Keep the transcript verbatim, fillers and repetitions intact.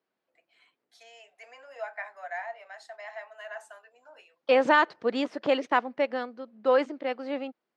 que diminuiu a carga horária, mas também a remuneração diminuiu. Exato, por isso que eles estavam pegando dois empregos de vinte